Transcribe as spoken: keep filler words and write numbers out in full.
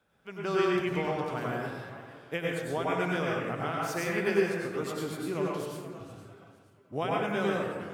seven billion people on the planet, and it's one in a million. I'm not saying it is, but let's just, you know, just one in a million.